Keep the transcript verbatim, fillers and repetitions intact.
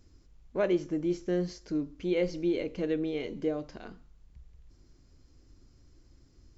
What is the distance to P S B Academy at Delta?